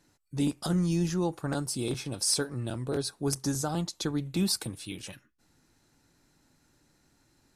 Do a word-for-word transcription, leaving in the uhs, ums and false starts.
The unusual pronunciation of certain numbers was designed to reduce confusion.